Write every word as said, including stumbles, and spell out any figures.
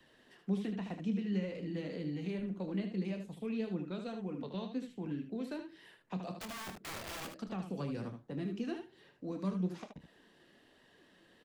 بص انت هتجيب اللي هي المكونات اللي هي الفاصوليا والجزر والبطاطس والكوسه، هتقطعها قطع صغيره تمام كده. وبرده